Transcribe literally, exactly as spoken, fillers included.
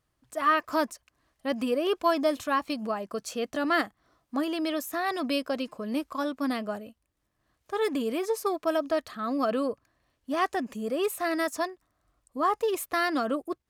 चाखज र धेरै पैदल ट्राफिक भएको क्षेत्रमा मैले मेरो सानो बेकरी खोल्ने कल्पना गरेँ, तर धेरैजसो उपलब्ध ठाउँहरू या त धेरै साना छन् वा ती स्थानहरू उच्च